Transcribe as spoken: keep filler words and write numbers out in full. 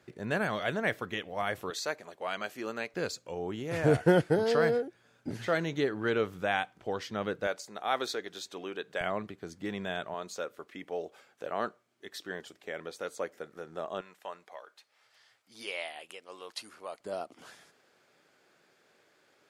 And then I and then I forget why for a second. Like, why am I feeling like this? Oh yeah, I'm trying I'm trying to get rid of that portion of it. That's obviously I could just dilute it down, because getting that on set for people that aren't experienced with cannabis, that's like the the, the unfun part. Yeah, getting a little too fucked up.